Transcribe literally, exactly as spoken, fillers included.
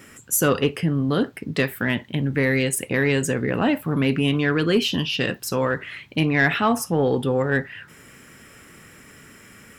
So it can look different in various areas of your life, or maybe in your relationships or in your household, or